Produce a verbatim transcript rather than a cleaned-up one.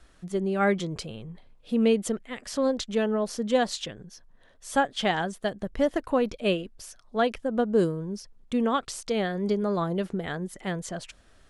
In the Argentine, he made some excellent general suggestions, such as that the pithecoid apes, like the baboons, do not stand in the line of man's ancestry.